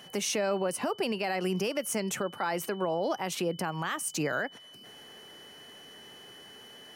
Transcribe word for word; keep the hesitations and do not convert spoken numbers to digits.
The show was hoping to get Eileen Davidson to reprise the role as she had done last year.